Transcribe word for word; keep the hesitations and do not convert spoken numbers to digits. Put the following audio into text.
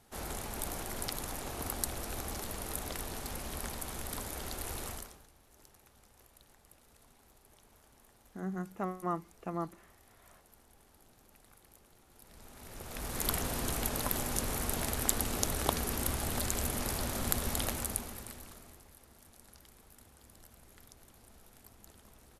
Hı hı, tamam tamam.